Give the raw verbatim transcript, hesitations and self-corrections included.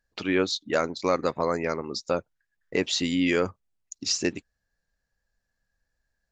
Oturuyoruz. Yancılar da falan yanımızda. Hepsi yiyor. İstedik